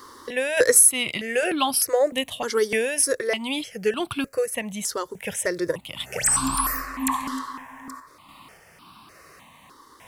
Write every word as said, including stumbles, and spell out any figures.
Le, c'est le lancement des Trois Joyeuses, la nuit de l'Oncle Co samedi soir au Cursal de Dunkerque.